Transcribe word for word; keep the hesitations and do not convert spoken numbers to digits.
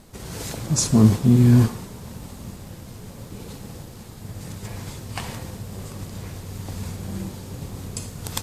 This one here.